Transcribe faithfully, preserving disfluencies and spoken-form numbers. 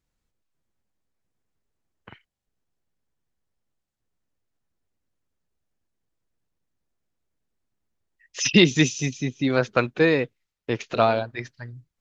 Sí, sí, sí, sí, sí, bastante extravagante, extraño.